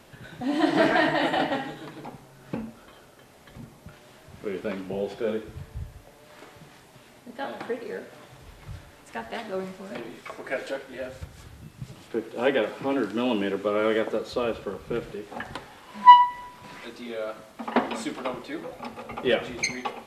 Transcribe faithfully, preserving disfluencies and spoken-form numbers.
What do you think, ball steady? It got prettier. It's got that going for it. What kind of chuck do you have? fifty. I got a hundred millimeter, but I got that size for a fifty. Is the uh, Supernova two? Yeah. G three.